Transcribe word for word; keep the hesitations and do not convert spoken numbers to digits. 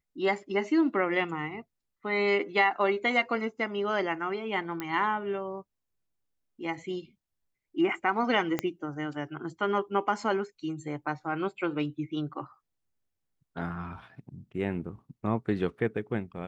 Y ha, y ha sido un problema, ¿eh? Fue ya, ahorita ya con este amigo de la novia ya no me hablo, y así. Y ya estamos grandecitos, ¿eh? O sea, no, esto no, no pasó a los quince, pasó a nuestros veinticinco. Ah, entiendo. No, pues yo qué te cuento.